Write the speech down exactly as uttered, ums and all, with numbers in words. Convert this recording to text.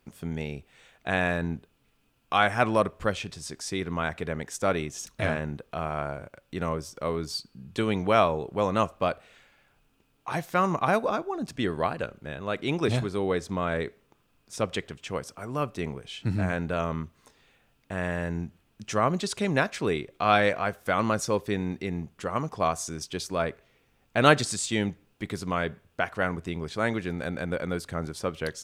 for me. And I had a lot of pressure to succeed in my academic studies. Yeah. And, uh, you know, I was, I was doing well, well enough, but I found, I, I wanted to be a writer, man. Like English yeah. was always my subject of choice. I loved English. Mm-hmm. And, um, and drama just came naturally. I, I found myself in, in drama classes just like, and I just assumed because of my background with the English language and, and, and, the, and those kinds of subjects,